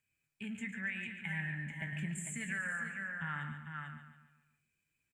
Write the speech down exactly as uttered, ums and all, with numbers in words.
integrate and, and consider um, um,